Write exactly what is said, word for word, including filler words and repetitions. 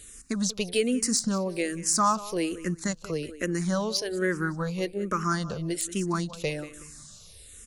It was beginning to snow again, softly and thickly, and the hills and river were hidden behind a misty white veil.